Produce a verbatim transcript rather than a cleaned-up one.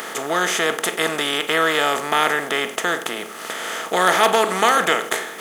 worshipped in the area of modern-day Turkey? Or how about Marduk?